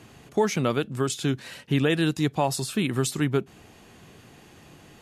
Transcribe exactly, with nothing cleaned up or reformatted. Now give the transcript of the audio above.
portion of it. Verse two, he laid it at the apostles' feet. Verse three, but